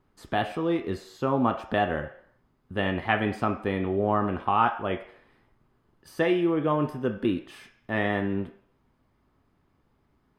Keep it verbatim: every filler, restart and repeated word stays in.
especially is so much better than having something warm and hot. Like, say you were going to the beach and